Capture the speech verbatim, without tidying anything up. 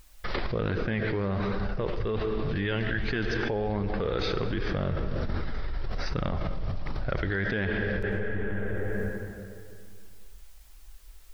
but I think we'll help the, the younger kids pull and push. It'll be fun. So, have a great day.